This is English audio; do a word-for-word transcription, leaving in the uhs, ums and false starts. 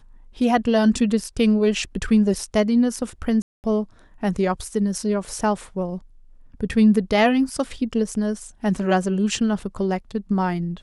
He had learned to distinguish between the steadiness of principle and the obstinacy of self-will, between the darings of heedlessness and the resolution of a collected mind.